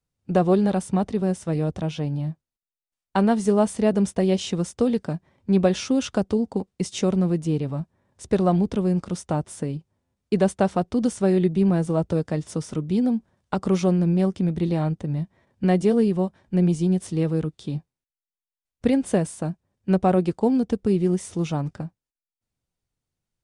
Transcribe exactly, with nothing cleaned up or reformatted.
довольно рассматривая свое отражение. Она взяла с рядом стоящего столика небольшую шкатулку из черного дерева с перламутровой инкрустацией и, достав оттуда свое любимое золотое кольцо с рубином, окруженным мелкими бриллиантами, надела его на мизинец левой руки. «Принцесса!» На пороге комнаты появилась служанка.